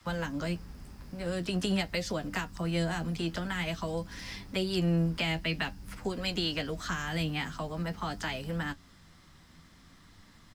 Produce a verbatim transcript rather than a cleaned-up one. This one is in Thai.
วันหลังก็เออจริงๆอยากไปสวนกลับเขาเยอะอะบางทีเจ้านายเขาได้ยินแกไปแบบพูดไม่ดีกับลูกค้าอะไรเงี้ยเขาก็ไม่พอใจขึ้นมา